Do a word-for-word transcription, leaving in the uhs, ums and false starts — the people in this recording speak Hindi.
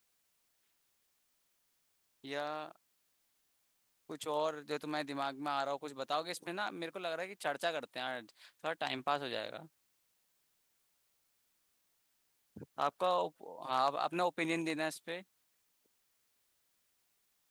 या कुछ और जो तुम्हारे दिमाग में आ रहा हो, कुछ बताओगे इसमें ना, मेरे को लग रहा है कि चर्चा करते हैं आज, थोड़ा टाइम पास हो जाएगा। आपका ओप- हाँ, आप अपना ओपिनियन देना इस पे।